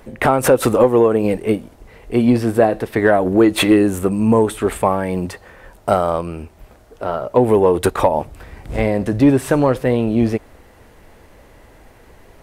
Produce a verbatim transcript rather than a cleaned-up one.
concepts with overloading, it, it, it uses that to figure out which is the most refined um, uh, overload to call. And to do the similar thing using